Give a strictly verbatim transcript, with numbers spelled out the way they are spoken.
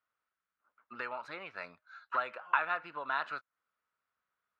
they won't say anything. Like, I've had people match with